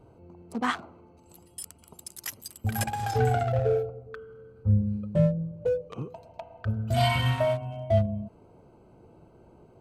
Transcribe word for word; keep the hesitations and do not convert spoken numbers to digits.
走吧。